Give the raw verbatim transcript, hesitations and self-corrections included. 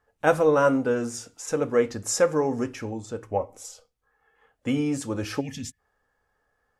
Avalanders celebrated several rituals at once. These were the shortest